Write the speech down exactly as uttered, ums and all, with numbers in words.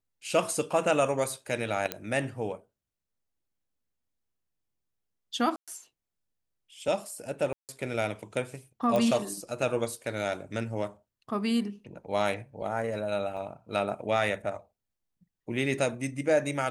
شخص قتل ربع سكان العالم، من هو؟ شخص. شخص قتل ربع سكان العالم، فكر فيه. اه قابيل. شخص قتل ربع سكان العالم، من هو؟ قابيل. لا، واعية واعية، لا لا لا لا لا واعية فعلا. قولي لي طب، دي دي بقى دي معلومة